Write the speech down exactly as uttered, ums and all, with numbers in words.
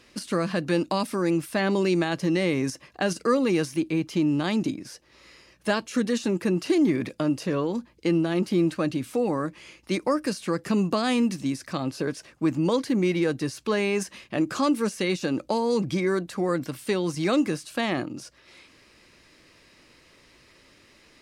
The orchestra had been offering family matinees as early as the eighteen nineties. That tradition continued until, in nineteen twenty-four, the orchestra combined these concerts with multimedia displays and conversation all geared toward the Phil's youngest fans.